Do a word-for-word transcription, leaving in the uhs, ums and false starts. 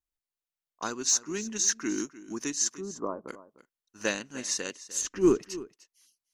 I was screwing the screw with a screwdriver. Then I said, "Screw it."